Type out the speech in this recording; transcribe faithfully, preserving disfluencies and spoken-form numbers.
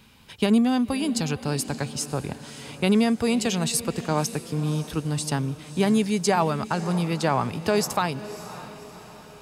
Ja nie miałem pojęcia, że to jest taka historia. Ja nie miałem pojęcia, że ona się spotykała z takimi trudnościami. Ja nie wiedziałem albo nie wiedziałam i to jest fajne.